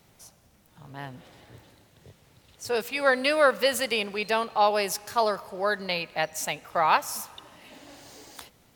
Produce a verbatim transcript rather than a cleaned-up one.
Amen. So if you are new or visiting, we don't always color coordinate at Saint Cross.